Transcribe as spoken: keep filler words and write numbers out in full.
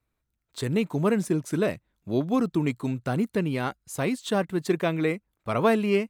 சென்னை குமரன் சில்க்ஸ்ல ஒவ்வொரு துணிக்கும் தனித்தனியா size chart வச்சிருக்காங்களே, பரவாயில்லையே!